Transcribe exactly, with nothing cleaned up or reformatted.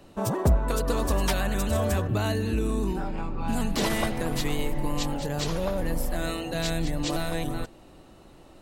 Eu tô com gana, eu não me abalo. Não tenta vir contra a oração da minha mãe.